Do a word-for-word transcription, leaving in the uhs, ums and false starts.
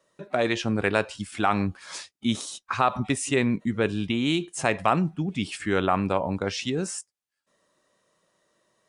beide schon relativ lang. Ich habe ein bisschen überlegt, seit wann du dich für Lambda engagierst.